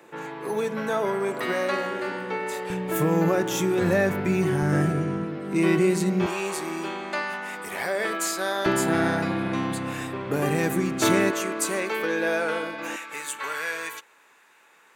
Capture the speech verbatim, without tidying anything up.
With no regret for what you left behind. It isn't easy, it hurts sometimes, but every chance you take for love